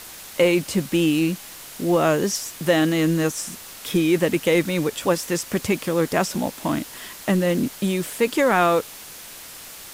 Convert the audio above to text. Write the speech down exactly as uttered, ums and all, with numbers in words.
A to B was then in this key that he gave me, which was this particular decimal point. And then you figure out